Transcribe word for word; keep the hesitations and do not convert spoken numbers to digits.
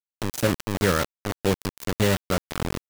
from Central Europe, imported from here locally.